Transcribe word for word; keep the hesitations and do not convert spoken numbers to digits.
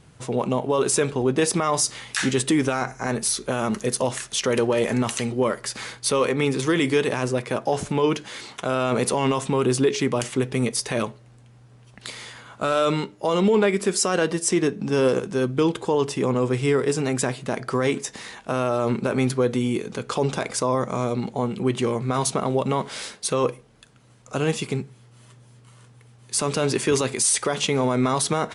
and whatnot. Well, it's simple. With this mouse, you just do that and it's um, it's off straight away and nothing works. So it means it's really good. It has like an off mode. Um, its on and off mode is literally by flipping its tail. Um, on a more negative side, I did see that the the build quality on over here isn't exactly that great. Um, that means where the the contacts are um, on with your mouse mat and whatnot. So I don't know if you can. Sometimes it feels like it's scratching on my mouse mat.